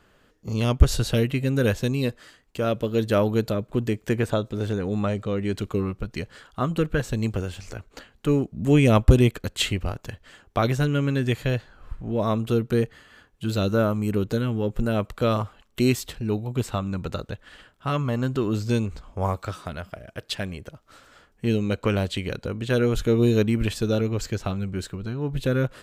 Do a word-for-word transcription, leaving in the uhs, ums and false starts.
یہاں پر سوسائٹی کے اندر ایسا نہیں ہے کہ آپ اگر جاؤ گے تو آپ کو دیکھتے کے ساتھ پتہ چلے او مائی گاڈ یہ تو کروڑ پتی ہے. عام طور پہ ایسا نہیں پتہ چلتا, تو وہ یہاں پر ایک اچھی بات ہے. پاکستان میں میں نے دیکھا ہے وہ عام طور پہ جو زیادہ امیر ہوتا ہے نا وہ اپنا آپ کا ٹیسٹ لوگوں کے سامنے بتاتا ہے. ہاں میں نے تو اس دن وہاں کا کھانا کھایا, اچھا نہیں تھا, یہ تو میں کلاچی گیا تھا. بیچارہ اس کا کوئی غریب رشتہ دار ہوگا اس کے سامنے بھی اس کو بتائے, وہ بیچارہ